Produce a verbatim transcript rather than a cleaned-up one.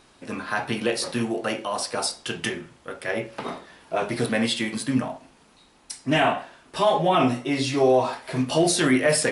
them happy, let's do what they ask us to do, okay? Uh, because many students do not. Now, part one is your compulsory essay.